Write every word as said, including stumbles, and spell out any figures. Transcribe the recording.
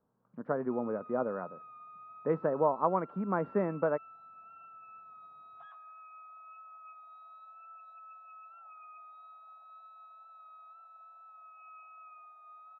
Or try to do one without the other, rather. They say, well, I want to keep my sin, but I...